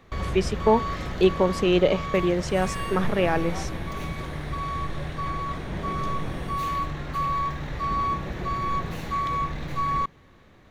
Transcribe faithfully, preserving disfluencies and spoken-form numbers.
físico y conseguir experiencias más reales.